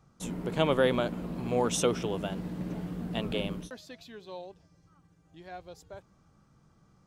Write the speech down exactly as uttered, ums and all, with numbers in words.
It's become a very much more social event and games. You're six years old. You have a special